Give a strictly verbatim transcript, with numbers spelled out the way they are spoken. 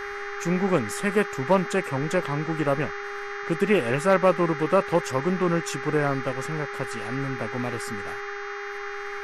중국은 세계 두 번째 경제 강국이라며 그들이 엘살바도르보다 더 적은 돈을 지불해야 한다고 생각하지 않는다고 말했습니다.